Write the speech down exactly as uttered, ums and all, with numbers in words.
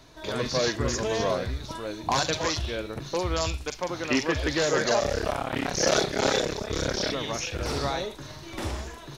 On the pike on the right. Ready. On the pike together. Hold on, they're probably gonna keep it together, guys. Keep it together. They're gonna rush it. Right.